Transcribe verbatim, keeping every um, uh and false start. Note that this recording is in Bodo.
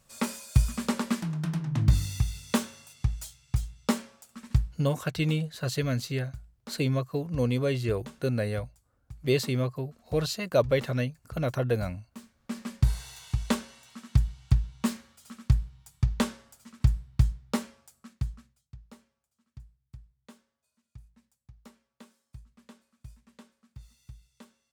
न' खाथिनि सासे मानसिया सैमाखौ न'नि बायजोआव दोन्नायाव बे सैमाखौ हरसे गाबबाय थानाय खोनाथारदों आं।